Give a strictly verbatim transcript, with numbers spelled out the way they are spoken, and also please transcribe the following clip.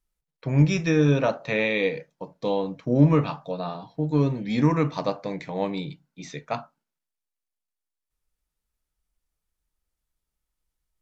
동기들한테 어떤 도움을 받거나 혹은 위로를 받았던 경험이 있을까?